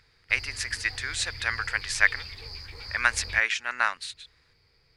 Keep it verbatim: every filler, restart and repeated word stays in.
eighteen sixty-two, September twenty-second. Emancipation announced.